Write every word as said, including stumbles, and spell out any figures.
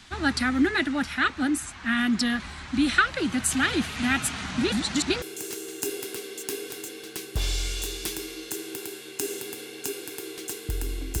Whatever, no matter what happens, and uh, be happy. That's life. That's just being.